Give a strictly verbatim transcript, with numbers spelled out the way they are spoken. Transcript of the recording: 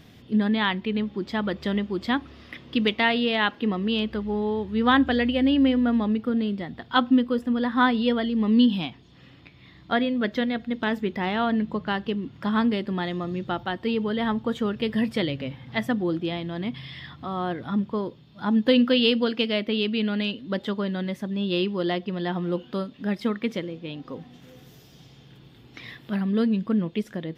इन्होंने आंटी ने पूछा, बच्चों ने पूछा कि बेटा ये आपकी मम्मी है, तो वो विवान पलट गया, नहीं मैं, मैं मम्मी को नहीं जानता। अब मेरे को उसने बोला हाँ ये वाली मम्मी है। और इन बच्चों ने अपने पास बिठाया और इनको कहा कि कहाँ गए तुम्हारे मम्मी पापा, तो ये बोले हमको छोड़ के घर चले गए, ऐसा बोल दिया इन्होंने। और हमको हम तो इनको यही बोल के गए थे, ये भी इन्होंने बच्चों को इन्होंने सबने यही बोला कि मतलब हम लोग तो घर छोड़ के चले गए इनको, पर हम लोग इनको नोटिस कर रहे